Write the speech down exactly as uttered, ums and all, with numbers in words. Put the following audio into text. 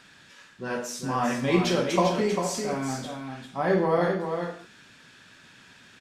That's, That's my major, major topics, topics and, and I work, I work